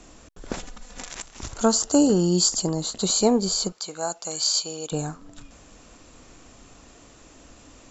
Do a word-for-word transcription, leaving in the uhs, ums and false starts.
простые истины сто семьдесят девятая серия